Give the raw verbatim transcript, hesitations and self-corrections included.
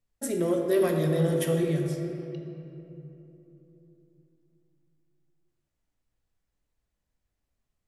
sino de mañana en ocho días.